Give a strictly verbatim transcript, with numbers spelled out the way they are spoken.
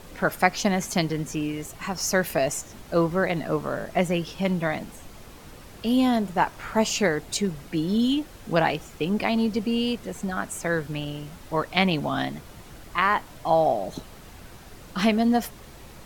perfectionist tendencies have surfaced over and over as a hindrance, and that pressure to be what I think I need to be does not serve me or anyone at all. I'm in the